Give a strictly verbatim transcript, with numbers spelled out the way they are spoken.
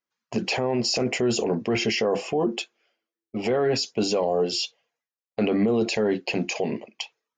The town centres on a British Era fort, various bazaars and a military cantonment.